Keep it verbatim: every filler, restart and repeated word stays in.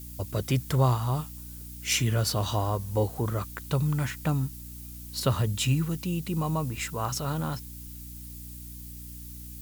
अपतित्वा शिरसः बहु रक्तं नष्टम्। सः जीवतीति मम विश्वासः नास्ति।